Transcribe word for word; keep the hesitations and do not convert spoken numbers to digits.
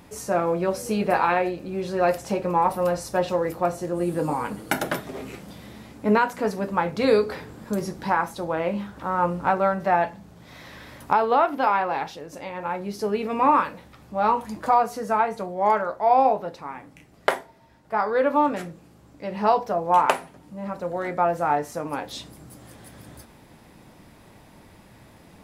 So you'll see that I usually like to take them off unless special requested to leave them on. And that's because with my Duke, who's passed away, um, I learned that I loved the eyelashes and I used to leave them on. Well, it caused his eyes to water all the time. Got rid of them and it helped a lot. I didn't have to worry about his eyes so much.